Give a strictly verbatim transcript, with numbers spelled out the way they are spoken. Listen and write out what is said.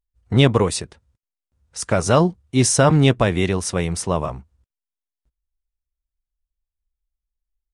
Не бросит. Сказал и сам не поверил своим словам.